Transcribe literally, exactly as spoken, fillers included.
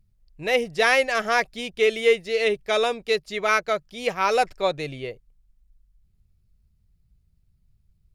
नहि जानि अहाँ की केलियै जे एहि कलमकेँ चिबा कऽ की हालत कऽ देलियै।